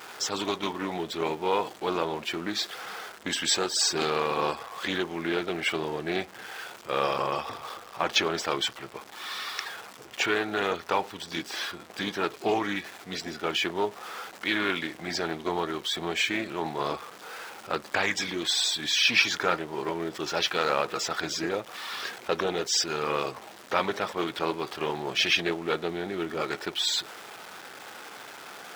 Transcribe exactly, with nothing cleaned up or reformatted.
საზოგადოებრივი მოძრაობა ყველა გამორჩევლის ვისვისაც ღირებულია და მნიშვნელოვანი არჩევანის თავისუფლება. ჩვენ დავფუძდით ძირითადად ორი მიზნის გარშემო. პირველი მიზანი მდგომარეობს იმაში, რომ დაიძლიოს შიშის გარემო, რომელიც დღეს აშკარაა და სახეზეა, რადგანაც დამეთანხმებით ალბათ, რომ შეშინებული ადამიანი ვერ გააკეთებს